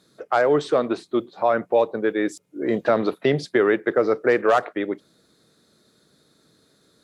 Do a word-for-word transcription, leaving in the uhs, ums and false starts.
I also understood how important it is in terms of team spirit because I played rugby, which